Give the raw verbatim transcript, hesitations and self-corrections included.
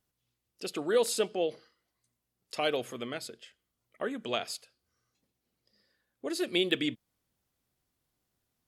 Just a real simple title for the message. Are you blessed? What does it mean to be